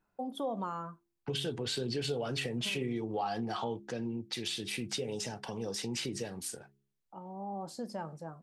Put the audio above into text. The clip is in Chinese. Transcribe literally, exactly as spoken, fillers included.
工作吗？不是不是，就是完全嗯，去玩，然后跟就是去见一下朋友亲戚这样子。哦，是这样这样。